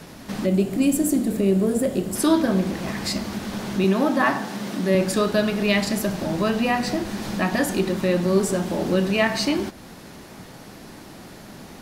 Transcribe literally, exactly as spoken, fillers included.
that decreases it favors the exothermic reaction. We know that the exothermic reaction is a forward reaction, that is, it favors a forward reaction.